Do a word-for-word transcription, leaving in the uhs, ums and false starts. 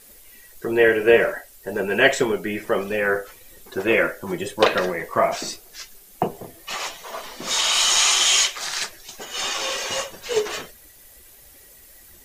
from there to there. And then the next one would be from there to there. And we just work our way across.